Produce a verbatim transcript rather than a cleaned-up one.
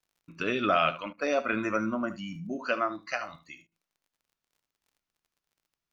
La contea prendeva il nome di Buchanan County.